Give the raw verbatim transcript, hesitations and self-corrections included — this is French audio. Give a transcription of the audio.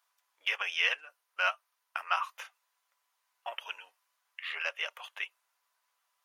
Gabriel bat à Marthe. Entre nous, je l'avais apporté.